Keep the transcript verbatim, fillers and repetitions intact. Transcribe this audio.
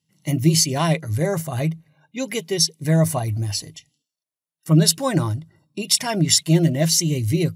and V C I are verified, you'll get this verified message. From this point on, each time you scan an F C A vehicle,